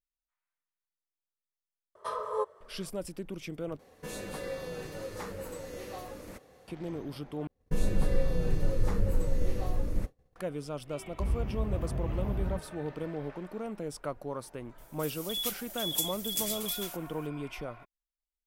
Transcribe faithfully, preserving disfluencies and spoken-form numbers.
шістнадцятий тур чемпіонату вихідними у Житомирі. Візаж Дасна Кофеджо не без проблем обіграв свого прямого конкурента ес ка Коростень. Майже весь перший тайм команди змагалися у контролі м'яча.